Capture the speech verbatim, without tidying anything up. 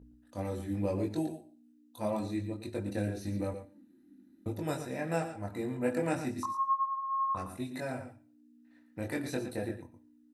Kalau Zimbabwe itu, kalau Zimbabwe kita bicara Zimbabwe itu masih enak, makin mereka masih di Afrika, mereka bisa mencari